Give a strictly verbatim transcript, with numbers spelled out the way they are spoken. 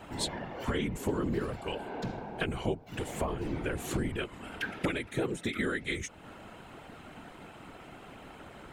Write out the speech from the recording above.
prayed for a miracle, and hoped to find their freedom. When it comes to irrigation,